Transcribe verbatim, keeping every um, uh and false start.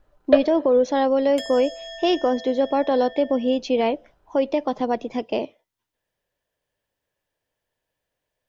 মৃদু গৰু চৰাবলৈ গৈ সেই গছ দুজোপাৰ তলতে বহি জিৰাই সৈতে কথা পাতি থাকে।